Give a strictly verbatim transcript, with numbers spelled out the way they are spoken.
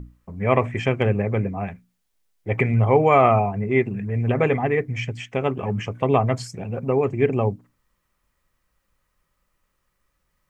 يعرف يشغل اللعيبه اللي معاه. لكن هو يعني ايه، لان اللعيبه اللي معاه ديت مش هتشتغل او مش هتطلع نفس الاداء دوت غير لو